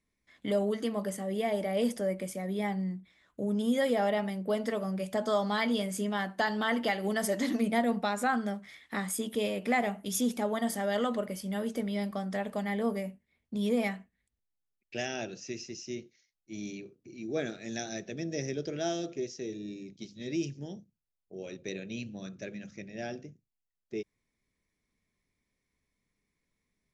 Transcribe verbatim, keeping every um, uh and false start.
Lo último que sabía era esto de que se habían unido y ahora me encuentro con que está todo mal y encima tan mal que algunos se terminaron pasando. Así que, claro, y sí, está bueno saberlo porque si no, viste, me iba a encontrar con algo que ni idea. Claro, sí, sí, sí. Y, y bueno, en la- también desde el otro lado, que es el kirchnerismo, o el peronismo en términos generales,